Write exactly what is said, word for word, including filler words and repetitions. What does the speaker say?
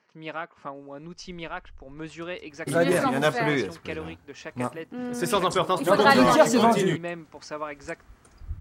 miracle, enfin ou un outil miracle pour mesurer exactement la consommation calorique de chaque non. athlète. Mmh. C'est sans importance. Il faudra le dire, c'est vendu. Même pour savoir exactement.